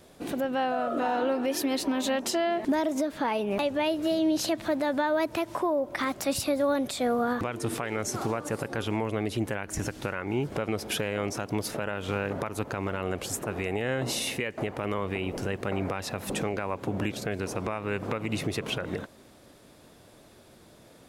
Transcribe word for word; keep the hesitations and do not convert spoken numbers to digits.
Podobało, bo lubię śmieszne rzeczy. Bardzo fajne. Najbardziej mi się podobała ta kółka, co się łączyło. Bardzo fajna sytuacja taka, że można mieć interakcję z aktorami. Pewno sprzyjająca atmosfera, że bardzo kameralne przedstawienie. Świetnie panowie i tutaj pani Basia wciągała publiczność do zabawy. Bawiliśmy się przednio.